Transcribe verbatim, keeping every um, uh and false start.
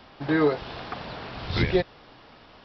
Do it. Skin.